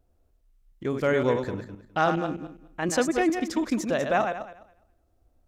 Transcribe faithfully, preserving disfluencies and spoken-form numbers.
You're very welcome. Um, and so we're going to be talking today about